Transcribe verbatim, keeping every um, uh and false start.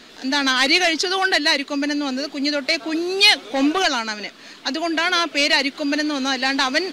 എന്താണ് അരി കഴിച്ചത് കൊണ്ടല്ല അരിക്കൊമ്പൻ എന്ന് വന്നത്. കുഞ്ഞു തൊട്ടേ കുഞ്ഞ് കൊമ്പുകളാണ് അവന്, അതുകൊണ്ടാണ് ആ പേര് അരിക്കൊമ്പൻ എന്ന് വന്നത്. അല്ലാണ്ട് അവൻ